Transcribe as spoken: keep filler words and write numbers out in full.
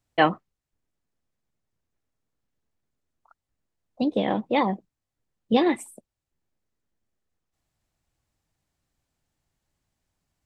Yeah. Thank you. Yeah. Yes.